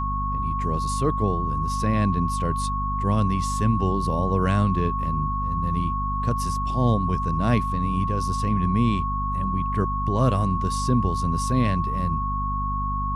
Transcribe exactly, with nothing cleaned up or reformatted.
And he draws a circle in the sand and starts drawing these symbols all around it. And, and then he cuts his palm with a knife, and he does the same to me. And we drip blood on the symbols in the sand. And